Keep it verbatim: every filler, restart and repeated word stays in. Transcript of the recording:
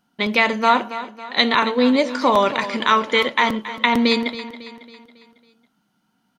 yn gerddor, yn arweinydd côr ac yn awdur emyn.